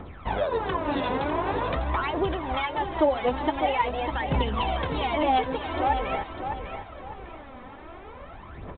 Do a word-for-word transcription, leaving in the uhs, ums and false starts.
I would have never thought of some of the ideas I think. Yeah, yeah.